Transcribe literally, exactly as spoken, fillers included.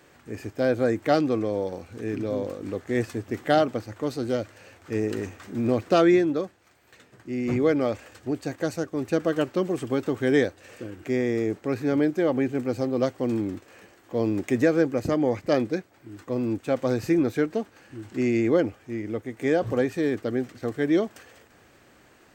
eh, se está erradicando lo, eh, lo, lo que es este, carpa, esas cosas ya eh, no está habiendo. Y bueno, muchas casas con chapa cartón, por supuesto agujereas, claro. que próximamente vamos a ir reemplazándolas con, con que ya reemplazamos bastante, mm. con chapas de signo, ¿cierto? Mm. Y bueno, y lo que queda por ahí se, también se agujereó.